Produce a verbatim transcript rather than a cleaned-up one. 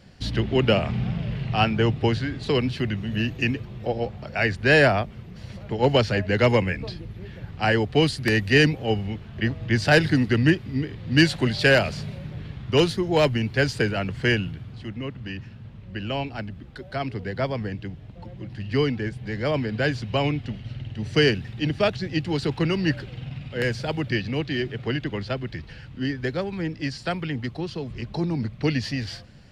to order, and the opposition should be in or is there to oversight the government. I oppose the game of re recycling the mi mi musical chairs. Those who have been tested and failed should not be belong and come to the government to, to join the, the government that is bound to, to fail. In fact, it was economic uh, sabotage, not a, a political sabotage. We, the government is stumbling because of economic policies.